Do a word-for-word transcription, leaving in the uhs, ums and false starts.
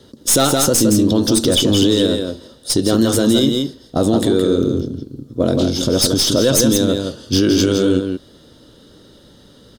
Ça, ça, ça c'est une, une grande chose qui a changé euh, ces dernières années, avant, avant que, que voilà, voilà, que je traverse ce que je traverse, mais euh, je, je